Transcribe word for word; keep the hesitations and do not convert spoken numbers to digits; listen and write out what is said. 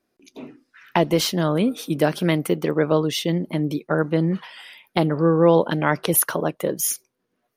Additionally, he documented the revolution and the urban and rural anarchist collectives.